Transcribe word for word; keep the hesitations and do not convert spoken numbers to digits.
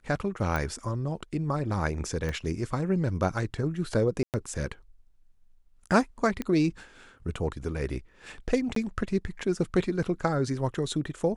"Cattle drives are not in my line," said Eshley. "If I remember, I told you so at the outset." "I quite agree," retorted the lady. "Painting pretty pictures of pretty little cows is what you're suited for.